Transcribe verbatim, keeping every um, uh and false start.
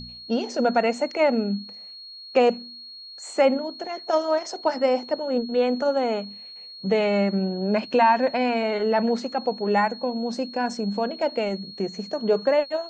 Y eso me parece que, que se nutre todo eso pues de este movimiento de, de mezclar eh, la música popular con música sinfónica, que, te insisto, yo creo